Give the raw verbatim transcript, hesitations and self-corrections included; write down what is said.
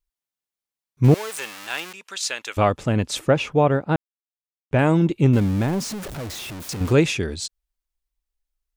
More than ninety percent of our planet's freshwater ice is bound in the massive ice sheets and glaciers.